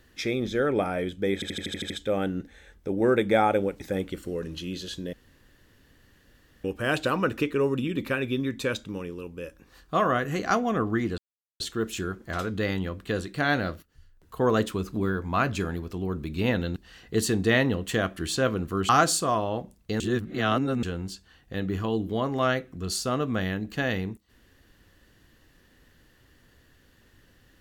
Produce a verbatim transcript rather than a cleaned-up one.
change their lives based on the Word of God and what to thank you for it in Jesus' name. Well, Pastor, I'm going to kick it over to you to kind of get into your testimony a little bit. All right. Hey, I want to read a scripture out of Daniel because it kind of correlates with where my journey with the Lord began. And it's in Daniel chapter seven, verse, I saw in the visions, and behold, one like the Son of Man came.